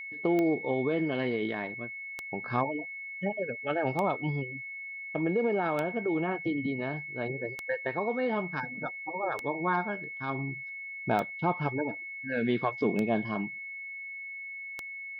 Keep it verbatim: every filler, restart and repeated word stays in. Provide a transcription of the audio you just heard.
ตู้โอเว่นอะไรใหญ่ๆมาของเขาใช่แบบอะไรของเขาแบบอือหือทำเป็นเรื่องเป็นราวแล้วก็ดูน่ากินดีนะอะไรเงี้ยแต่แต่แต่เขาก็ไม่ได้ทำขายแบบเขาก็แบบว่างๆก็ทำแบบชอบทำแล้วแบบเออมีความสุขในการทำ